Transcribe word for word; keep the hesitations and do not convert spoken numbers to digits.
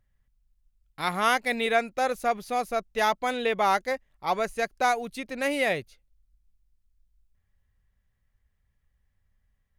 अहाँक निरन्तर सबसँ सत्यापन लेबाक आवश्यकता उचित नहि अछि।